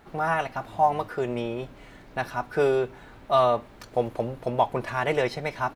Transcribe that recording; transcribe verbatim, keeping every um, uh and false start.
มากเลยครับห้องเมื่อคืนนี้นะครับคือเอ่อผมผมผมบอกคุณทาได้เลยใช่ไหมครับ